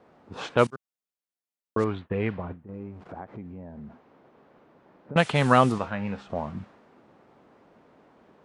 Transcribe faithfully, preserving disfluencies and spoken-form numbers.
The stubborn rose day by day back again. Then I came round to the hyena swan.